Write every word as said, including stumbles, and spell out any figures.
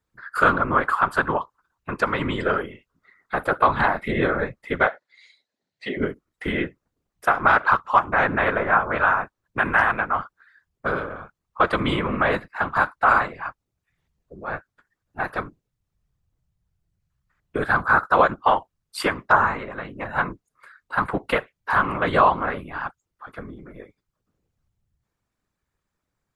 เครื่องอำนวยความสะดวกมันจะไม่มีเลยอาจจะต้องหาที่ที่แบบที่อื่นที่สามารถพักผ่อนได้ในระยะเวลานานๆนะเนาะเออพอจะมีมั้งไหมทางภาคใต้ครับผมว่าอาจจะหรือทางภาคตะวันออกเฉียงใต้อะไรอย่างเงี้ยทางทางภูเก็ตทางระยองอะไรอย่างเงี้ยครับพอจะมีไหม